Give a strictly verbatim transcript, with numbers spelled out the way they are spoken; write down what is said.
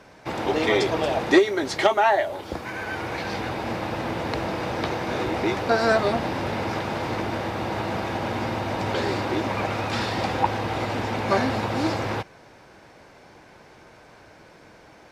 Okay. Demons come out. Demons come out. Baby Baba. Baby. Baby.